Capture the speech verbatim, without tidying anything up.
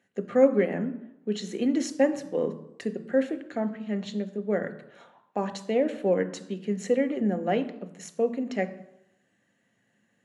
The program, which is indispensable to the perfect comprehension of the work, ought therefore to be considered in the light of the spoken text